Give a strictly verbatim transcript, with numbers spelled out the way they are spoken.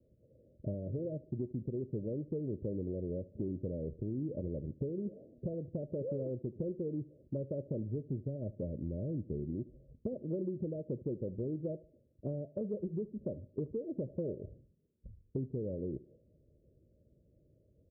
Uh, who else to get you today for Wednesday? We're playing in the N A S game at hour three at eleven thirty. College Top Wrestling Hours at ten thirty. My thoughts on This Is Us at nine thirty. But when we come back, let's wake our brains up. Uh, this is fun. If there is a hole, H A L E,